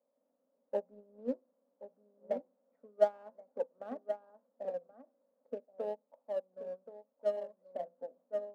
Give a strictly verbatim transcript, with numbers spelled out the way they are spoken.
obese, natural, and ketoconazole shampoo.